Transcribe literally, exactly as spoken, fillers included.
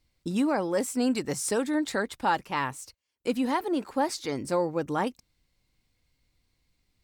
You are listening to the Sojourn Church podcast. If you have any questions or would like to